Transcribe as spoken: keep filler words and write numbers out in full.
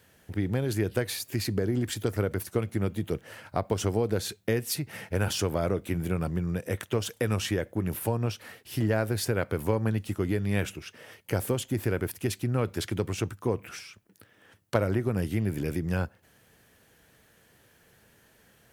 ποιημένες διατάξεις στη συμπερίληψη των θεραπευτικών κοινοτήτων, αποσοβώντας έτσι ένα σοβαρό κίνδυνο να μείνουν εκτός ενωσιακού νυμφώνος χιλιάδες θεραπευόμενοι και οι οικογένειές τους, καθώς και οι θεραπευτικές κοινότητες και το προσωπικό τους. Παραλίγο να γίνει δηλαδή μια